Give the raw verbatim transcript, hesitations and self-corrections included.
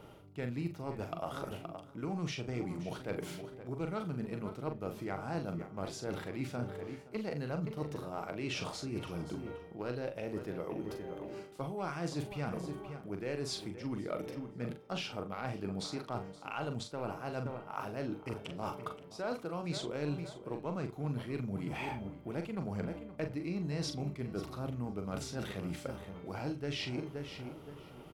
كان ليه طابع آخر، لونه شبابي ومختلف، وبالرغم من أنه تربى في عالم مارسيل خليفة إلا أن لم تطغى عليه شخصية والده ولا آلة العود. فهو عازف بيانو ودارس في جوليارد من أشهر معاهد الموسيقى على مستوى العالم على الإطلاق. سألت رامي سؤال ربما يكون غير مريح ولكنه مهم، قد إيه الناس ممكن بتقارنه بمارسيل خليفة، وهل ده شيء